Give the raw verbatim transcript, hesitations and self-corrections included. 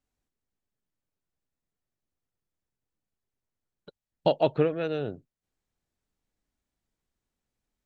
어, 어, 그러면은,